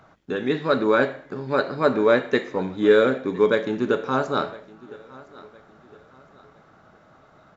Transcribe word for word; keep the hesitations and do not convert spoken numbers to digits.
That means what do I what what do I take from here to go back into the past lah?